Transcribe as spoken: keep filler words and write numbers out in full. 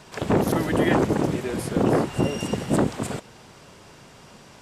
Where would you get?